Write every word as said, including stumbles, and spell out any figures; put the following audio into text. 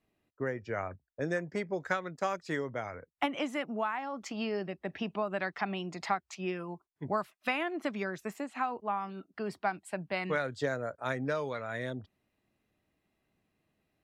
Great job. And then people come and talk to you about it. And is it wild to you that the people that are coming to talk to you were fans of yours? This is how long Goosebumps have been. Well, Jenna, I know what I am.